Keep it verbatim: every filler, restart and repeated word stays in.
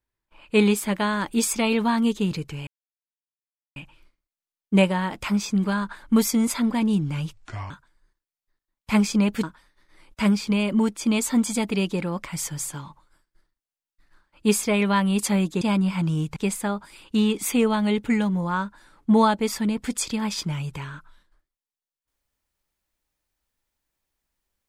엘리사가 이스라엘 왕에게 이르되 내가 당신과 무슨 상관이 있나이까? 당신의 부, 당신의 모친의 선지자들에게로 가소서. 이스라엘 왕이 저에게 아니하니 께서 이 세 왕을 불러 모아 모압의 손에 붙이려 하시나이다.